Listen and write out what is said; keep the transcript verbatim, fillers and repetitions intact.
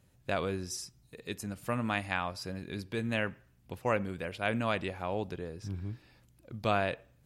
that was, it's in the front of my house, and it was been there before I moved there, so I have no idea how old it is. Mm-hmm. But